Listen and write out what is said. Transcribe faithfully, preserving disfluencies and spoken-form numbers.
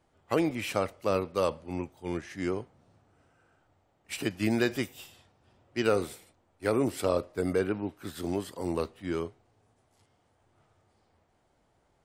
Hangi şartlarda bunu konuşuyor? İşte dinledik. Biraz yarım saatten beri bu kızımız anlatıyor.